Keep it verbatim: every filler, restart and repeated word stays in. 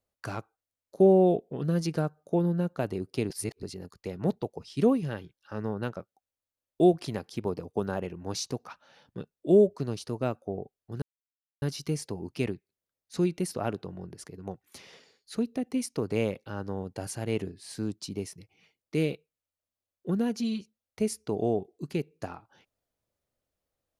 学校同じ学校の中で受ける Z じゃなくて、もっとこう広い範囲、あの、なんか大きな規模で行われる模試とか、ま、多くの人がこう同じテストを受ける、そういうテストあると思うんですけれども、そういったテストで、あの、出される数値ですね。で、同じテストを受けた